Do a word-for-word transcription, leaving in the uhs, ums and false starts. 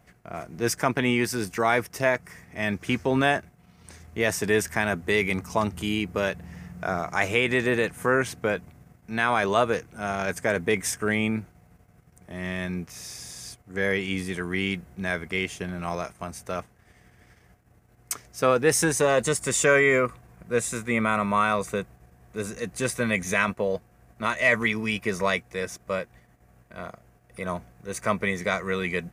Uh, this company uses DriveTech and PeopleNet. Yes, it is kind of big and clunky, but uh, I hated it at first, but now I love it. Uh, it's got a big screen and very easy to read, navigation and all that fun stuff. So this is uh, just to show you, this is the amount of miles that, this, it's just an example. Not every week is like this, but uh, you know, this company's got really good